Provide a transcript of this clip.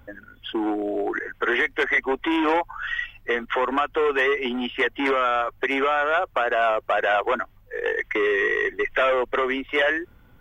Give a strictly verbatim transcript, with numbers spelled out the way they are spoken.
en su el proyecto ejecutivo en formato de iniciativa privada para, para bueno, eh, que el Estado provincial